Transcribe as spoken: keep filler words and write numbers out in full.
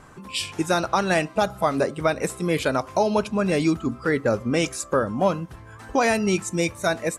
is an online platform that gives an estimation of how much money a YouTube creators makes per month. Toya Nix makes an estimation